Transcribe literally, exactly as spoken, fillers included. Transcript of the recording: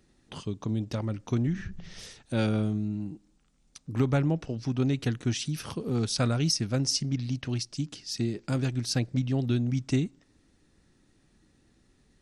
communes thermales connues. Euh, globalement, pour vous donner quelques chiffres, euh, Saint-Lary, c'est vingt-six mille lits touristiques, c'est un virgule cinq million de nuitées.